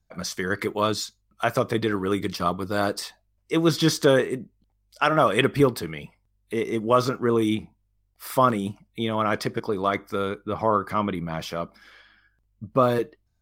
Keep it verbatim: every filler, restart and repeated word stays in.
atmospheric it was. I thought they did a really good job with that. It was just, uh, it, I don't know, it appealed to me. It, it wasn't really funny, you know, and I typically like the the horror comedy mashup. But